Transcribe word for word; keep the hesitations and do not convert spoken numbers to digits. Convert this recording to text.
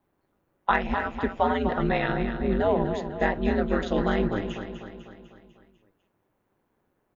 I have to find a man who knows that universal language.